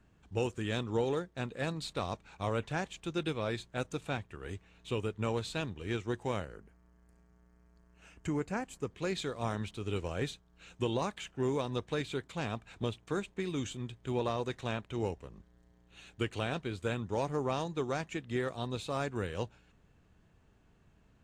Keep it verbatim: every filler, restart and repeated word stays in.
Both the end roller and end stop are attached to the device at the factory so that no assembly is required. To attach the placer arms to the device, the lock screw on the placer clamp must first be loosened to allow the clamp to open. The clamp is then brought around the ratchet gear on the side rail